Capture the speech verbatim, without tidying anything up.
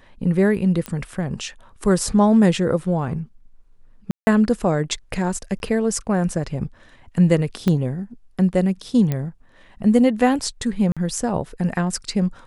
in very indifferent French, for a small measure of wine. Madame Defarge cast a careless glance at him, and then a keener, and then a keener, and then advanced to him herself and asked him